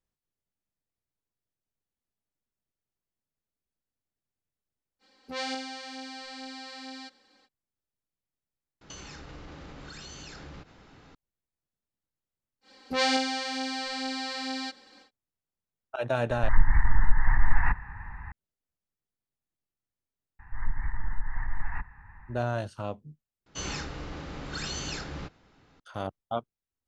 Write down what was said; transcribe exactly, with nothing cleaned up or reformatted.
ได้ได้ได้ได้ครับครับ